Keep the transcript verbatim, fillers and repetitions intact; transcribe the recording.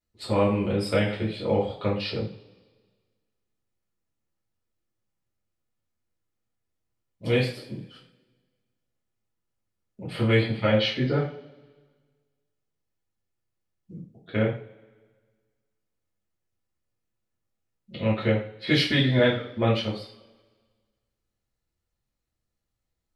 zu haben, ist eigentlich auch ganz schön. Echt? Und für welchen Verein spielt er? Okay, okay. Vier Spiele gegen eine Mannschaft.